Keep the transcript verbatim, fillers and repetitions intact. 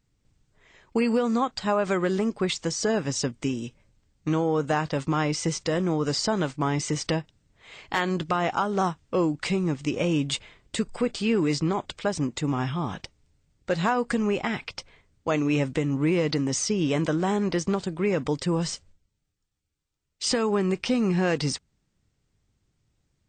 We will not, however, relinquish the service of thee, nor that of my sister, nor the son of my sister. And by Allah, O King of the age, to quit you is not pleasant to my heart. But how can we act, when we have been reared in the sea, and the land is not agreeable to us? So when the king heard his